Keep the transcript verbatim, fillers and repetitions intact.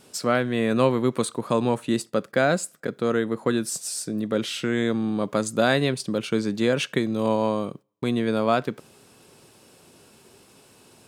С вами новый выпуск «У холмов есть подкаст», который выходит с небольшим опозданием, с небольшой задержкой, но мы не виноваты.